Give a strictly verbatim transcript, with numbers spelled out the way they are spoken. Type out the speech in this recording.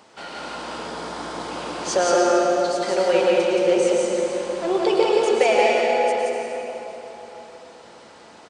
So, just kind of waiting to do this. I don't think it is bad.